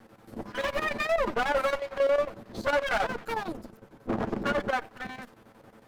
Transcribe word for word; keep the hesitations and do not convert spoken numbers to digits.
By running the saga. Start that, please.